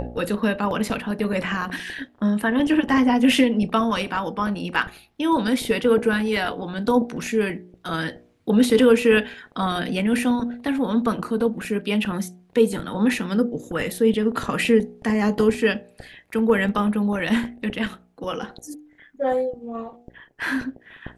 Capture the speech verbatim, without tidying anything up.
我就会把我的小抄丢给他，嗯，反正就是大家就是你帮我一把，我帮你一把，因为我们学这个专业，我们都不是呃，我们学这个是呃研究生，但是我们本科都不是编程背景的，我们什么都不会，所以这个考试大家都是中国人帮中国人，就这样过了。专业吗？